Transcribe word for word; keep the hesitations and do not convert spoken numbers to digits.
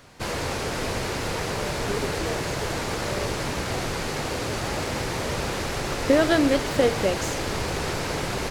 Höre mit Feldplex.